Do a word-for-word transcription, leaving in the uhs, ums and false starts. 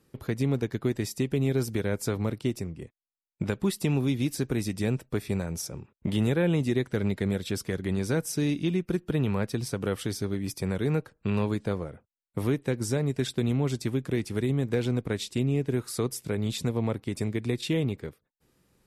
необходимо до какой-то степени разбираться в маркетинге. Допустим, вы вице-президент по финансам, генеральный директор некоммерческой организации или предприниматель, собравшийся вывести на рынок новый товар. Вы так заняты, что не можете выкроить время даже на прочтение трехсотстраничного маркетинга для чайников.